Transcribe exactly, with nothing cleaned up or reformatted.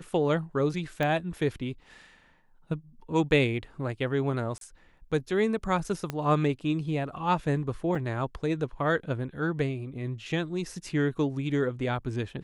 Fuller, rosy, fat, and fifty, obeyed like everyone else. But during the process of lawmaking, he had often, before now, played the part of an urbane and gently satirical leader of the opposition.